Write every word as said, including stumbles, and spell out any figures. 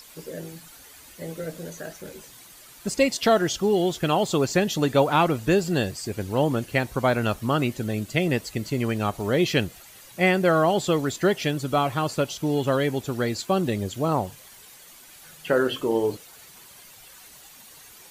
in, in growth and assessments. The state's charter schools can also essentially go out of business if enrollment can't provide enough money to maintain its continuing operation. And there are also restrictions about how such schools are able to raise funding as well. Charter schools